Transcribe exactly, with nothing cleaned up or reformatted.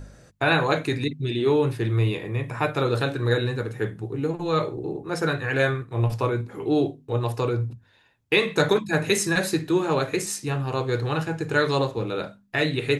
انا مؤكد ليك مليون في المية ان انت حتى لو دخلت المجال اللي انت بتحبه، اللي هو مثلا اعلام ولنفترض، حقوق ولنفترض، انت كنت هتحس نفس التوهه، وهتحس يا نهار ابيض، هو انا خدت تراك غلط ولا لا؟ اي حته